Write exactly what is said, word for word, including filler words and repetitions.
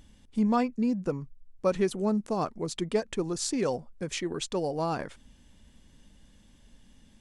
He might need them, but his one thought was to get to Lucille if she were still alive.